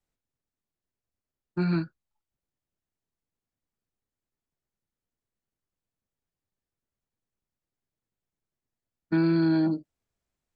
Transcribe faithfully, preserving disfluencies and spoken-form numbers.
Ujú. Mm,